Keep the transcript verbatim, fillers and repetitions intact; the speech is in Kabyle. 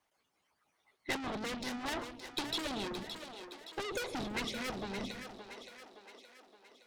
Ameɣlal-inu, ikka-yi-d: Anda-t gma-k Ṛebbi?